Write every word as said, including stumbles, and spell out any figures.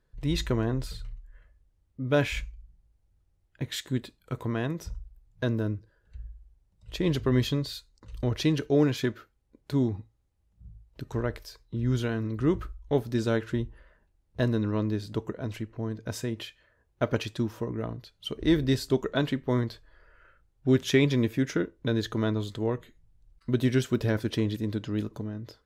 these commands, bash execute a command, and then change the permissions or change ownership to the correct user and group of this directory, and then run this docker entry point sh apache two foreground. So if this docker entry point would change in the future, then this command doesn't work, but you just would have to change it into the real command.